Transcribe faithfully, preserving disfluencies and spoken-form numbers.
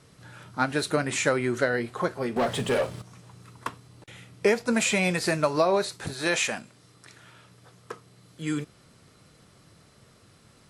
I'm just going to show you very quickly what to do. If the machine is in the lowest position, you